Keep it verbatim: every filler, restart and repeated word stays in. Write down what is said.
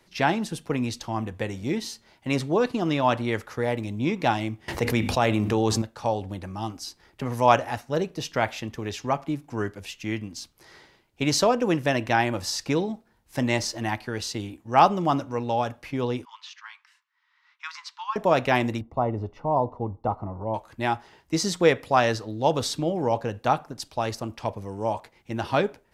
James was putting his time to better use, and he was working on the idea of creating a new game that could be played indoors in the cold winter months to provide athletic distraction to a disruptive group of students. He decided to invent a game of skill, finesse and accuracy rather than one that relied purely on strength. He was inspired by a game that he played as a child called Duck on a Rock. Now, this is where players lob a small rock at a duck that's placed on top of a rock in the hope